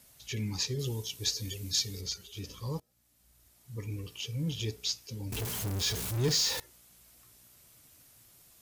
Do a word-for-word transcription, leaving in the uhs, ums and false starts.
жиырма сегіз, отыз бестен жиырма сегіз алсақ жеті қалады. бір нөл түсіреміз, жетпісті он төртке бөлсек бес.